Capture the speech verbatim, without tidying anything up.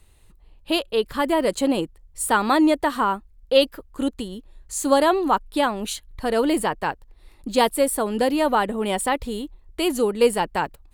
हे एखाद्या रचनेत सामान्यतः एक कृती स्वरम वाक्यांश ठरवले जातात, ज्याचे सौंदर्य वाढवण्यासाठी ते जोडले जातात.